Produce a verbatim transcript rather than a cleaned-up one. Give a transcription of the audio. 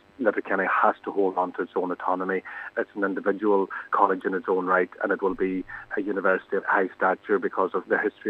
Letterkenny has to hold on to its own autonomy. It's an individual college in its own right, and it will be a university of high stature because of the history